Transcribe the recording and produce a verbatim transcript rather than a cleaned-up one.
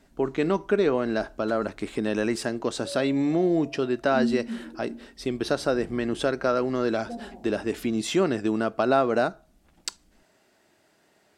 porque no creo en las palabras que generalizan cosas. Hay mucho detalle. Hay, si empezás a desmenuzar cada una de las, de las definiciones de una palabra,